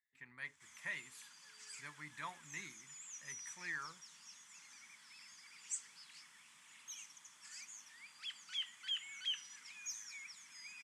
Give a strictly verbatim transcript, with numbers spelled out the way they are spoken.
can make the case that we don't need a clear